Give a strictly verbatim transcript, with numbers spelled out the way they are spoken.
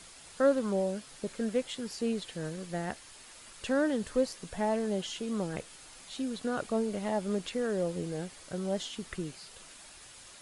Furthermore, the conviction seized her that, turn and twist the pattern as she might, she was not going to have material enough unless she pieced.